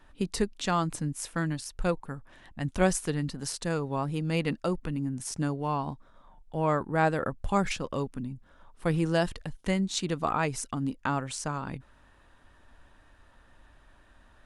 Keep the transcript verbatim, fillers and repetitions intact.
He took Johnson's furnace poker and thrust it into the stove while he made an opening in the snow wall, or rather a partial opening, for he left a thin sheet of ice on the outer side.